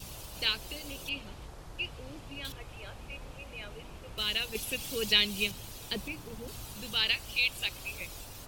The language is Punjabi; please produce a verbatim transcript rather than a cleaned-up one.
ਡਾਕਟਰ ਨੇ ਕਿਹਾ ਕਿ ਉਸ ਦੀਆਂ ਹੱਡੀਆਂ ਤਿੰਨ ਮਹੀਨਿਆਂ ਵਿੱਚ ਦੁਬਾਰਾ ਵਿਕਸਿਤ ਹੋ ਜਾਣਗੀਆਂ ਅਤੇ ਉਹ ਦੁਬਾਰਾ ਖੇਡ ਸਕਦੀ ਹੈ।